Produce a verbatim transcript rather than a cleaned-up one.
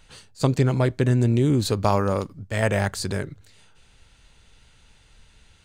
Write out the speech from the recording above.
something that might have been in the news about a bad accident.